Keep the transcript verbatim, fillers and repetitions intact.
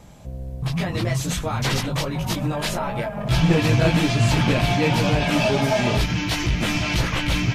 Keine Messensfrage mit einer kollektiven Aussage. Я ненавижу себя, я ненавижу людей.